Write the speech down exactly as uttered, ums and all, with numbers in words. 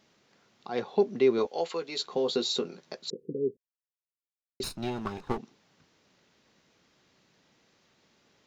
I hope they will offer these courses soon at secondary schools near my home.